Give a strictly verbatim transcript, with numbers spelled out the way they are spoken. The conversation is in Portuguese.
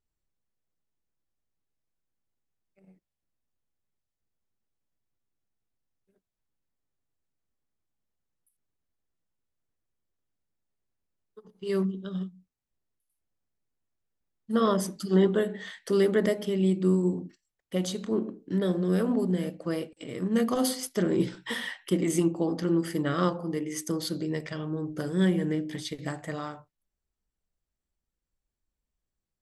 Filme. Aham. Nossa, tu lembra, tu lembra daquele do, que é tipo, não, não é um boneco, é, é um negócio estranho que eles encontram no final, quando eles estão subindo aquela montanha, né, para chegar até lá.